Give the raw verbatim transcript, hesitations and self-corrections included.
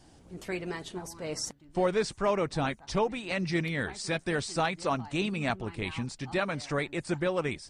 in three-dimensional space. For this prototype, Tobii engineers set their sights on gaming applications to demonstrate its abilities.